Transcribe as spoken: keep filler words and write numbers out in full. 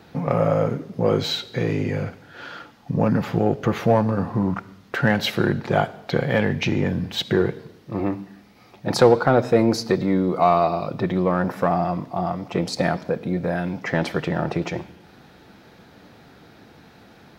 uh, was a uh, wonderful performer who transferred that uh, energy and spirit. Mm-hmm. And so, what kind of things did you uh, did you learn from um, James Stamp that you then transferred to your own teaching?